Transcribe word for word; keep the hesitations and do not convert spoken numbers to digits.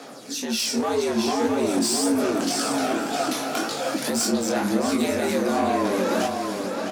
چشمای ما نیست، اسم زهرا گریه‌دار.